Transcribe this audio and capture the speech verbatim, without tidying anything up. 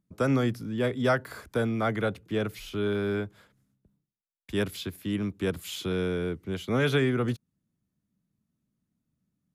Ten, no i jak, jak ten nagrać pierwszy, pierwszy film, pierwszy... No jeżeli robicie